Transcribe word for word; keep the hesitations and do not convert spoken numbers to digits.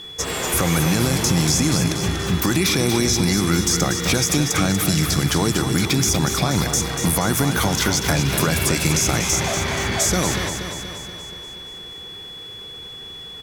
From Manila to New Zealand, British Airways' new routes start just in time for you to enjoy the region's summer climates, vibrant cultures, and breathtaking sights. So,